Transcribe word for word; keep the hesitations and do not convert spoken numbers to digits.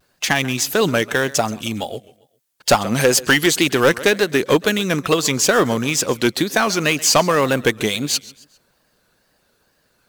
Chinese filmmaker Zhang Yimou. Zhang has previously directed the opening and closing ceremonies of the two thousand eight Summer Olympic Games